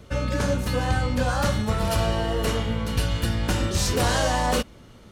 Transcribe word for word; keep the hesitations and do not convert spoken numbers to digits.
A good friend of mine.